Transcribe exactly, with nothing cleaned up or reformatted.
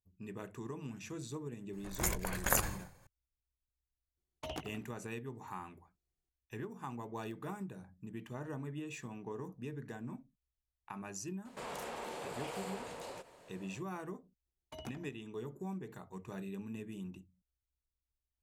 nibatuura omu nshozi z'oburengye bw'eizooba bwa Uganda. Entwaza y'ebyobuhangwa. Ebyobuhangwa bwa Uganda nibitwariramu ebyeshongoro by'ebigano, amazina, ebyokurya, ebijwaro n'emiringo y'okwombeka otwariremu n'ebindi.